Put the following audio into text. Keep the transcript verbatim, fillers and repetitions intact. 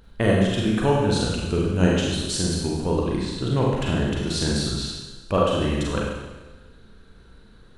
And to be cognizant of the natures of sensible qualities does not pertain to the senses, but to the intellect.